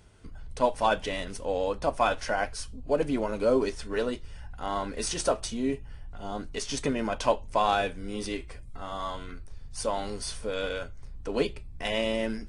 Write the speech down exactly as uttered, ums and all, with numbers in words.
top five jams or top five tracks, whatever you want to go with, really. Um, it's just up to you. Um, it's just going to be my top five music um, songs for the week, and